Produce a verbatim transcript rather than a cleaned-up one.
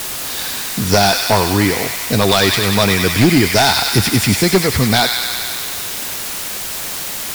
that are real and allow you to earn money. And the beauty of that, if, if you think of it from that